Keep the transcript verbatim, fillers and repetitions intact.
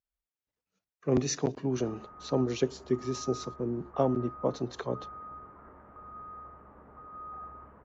From this conclusion, some reject the existence of an omnipotent God.